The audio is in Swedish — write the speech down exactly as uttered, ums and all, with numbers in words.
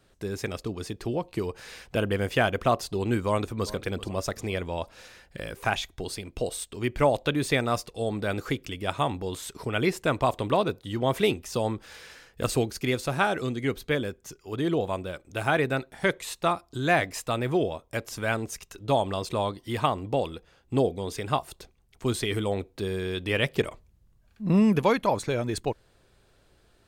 det senaste O S i Tokyo, där det blev en fjärde plats då nuvarande förbundskaptenen Thomas Axnér var eh, färsk på sin post. Och vi pratade ju senast om den skickliga handbollsjournalisten på Aftonbladet, Johan Flink, som jag såg skrev så här under gruppspelet, och det är lovande. Det här är den högsta lägsta nivå ett svenskt damlandslag i handboll någonsin haft. Får se hur långt eh, det räcker då. Mm, det var ju ett avslöjande i sport.